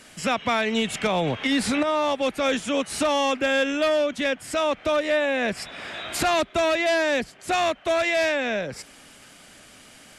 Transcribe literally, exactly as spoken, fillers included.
zapalniczką. I znowu coś rzucone. Ludzie, co to jest? Co to jest? Co to jest?